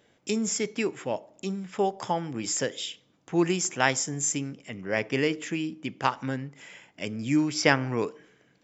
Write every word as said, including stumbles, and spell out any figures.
Institute for Infocomm Research, Police Licensing and Regulatory Department and Yew Siang Road